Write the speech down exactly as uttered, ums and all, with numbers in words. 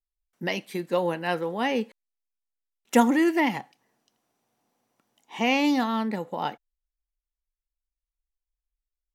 make you go another way. Don't do that. Hang on to what